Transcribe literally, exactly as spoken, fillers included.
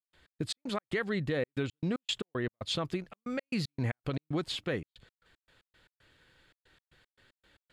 It seems like every day there's a new story about something amazing happening with space.